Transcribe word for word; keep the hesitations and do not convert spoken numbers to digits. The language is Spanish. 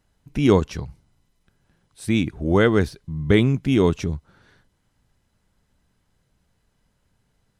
veintiocho. Sí, jueves veintiocho